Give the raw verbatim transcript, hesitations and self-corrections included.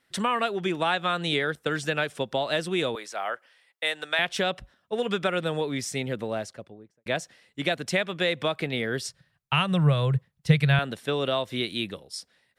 Tomorrow night we'll be live on the air, Thursday Night Football, as we always are. And the matchup, a little bit better than what we've seen here the last couple of weeks, I guess. You got the Tampa Bay Buccaneers on the road taking on the Philadelphia Eagles.